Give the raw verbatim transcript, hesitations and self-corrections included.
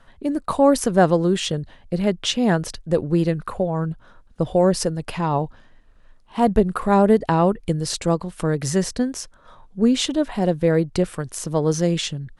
In the course of evolution, it had chanced that wheat and corn, the horse and the cow, had been crowded out in the struggle for existence. We should have had a very different civilization.